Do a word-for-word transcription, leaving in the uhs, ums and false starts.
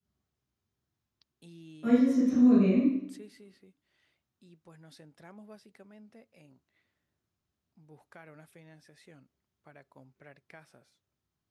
Oye, eso está muy Y bien. sí, sí, sí. Y pues nos centramos básicamente en buscar una financiación para comprar casas